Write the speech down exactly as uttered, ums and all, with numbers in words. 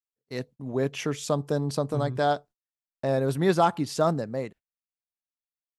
It Witch or something, something mm-hmm. like that. And it was Miyazaki's son that made it.